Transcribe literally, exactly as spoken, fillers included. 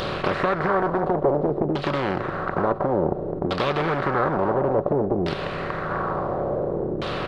అసాధ్యం అనిపించే పని చేసేటప్పుడు నాకు ఉదాహరించిన నిలబడి నచ్చి ఉంటుంది.